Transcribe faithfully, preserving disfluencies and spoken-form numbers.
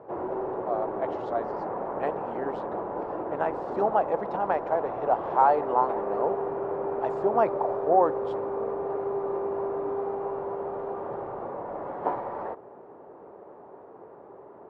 uh, exercises many years ago. And I feel my, every time I try to hit a high, long note, I feel my chords